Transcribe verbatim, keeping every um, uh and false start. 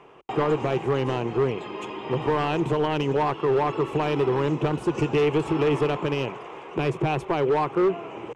guarded by Draymond Green. LeBron to Lonnie Walker. Walker flying to the rim, dumps it to Davis, who lays it up and in. Nice pass by Walker.